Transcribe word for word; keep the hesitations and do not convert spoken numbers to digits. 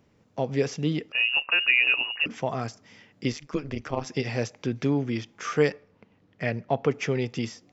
Obviously, for us is good because it has to do with trade and opportunities.